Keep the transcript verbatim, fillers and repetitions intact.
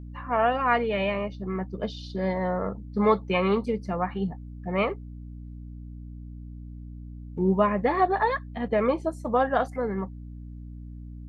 حرارة عالية يعني عشان ما تبقاش آه، تموت يعني انتي بتشوحيها. تمام. وبعدها بقى هتعملي صلصة بره اصلا.